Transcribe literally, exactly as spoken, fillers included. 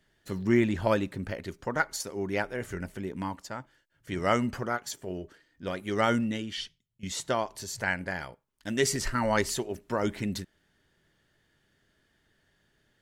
for really highly competitive products that are already out there. If you're an affiliate marketer, for your own products, for like your own niche, you start to stand out. And this is how I sort of broke into